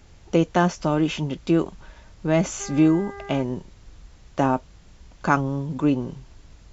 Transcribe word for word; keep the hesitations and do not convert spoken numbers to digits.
Data Storage Institute West View and Da Kang Green